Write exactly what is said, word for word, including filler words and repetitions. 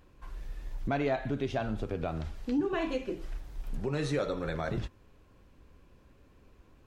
Maria, du-te și anunță pe doamnă. Nu mai decât. Bună ziua, domnule Marici.